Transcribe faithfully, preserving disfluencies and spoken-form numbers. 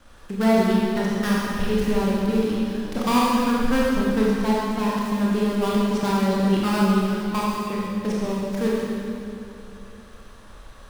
ready, as an act of patriotic duty, to offer her person for the satisfaction of the unwanted desires of the army, officer, as well as troops.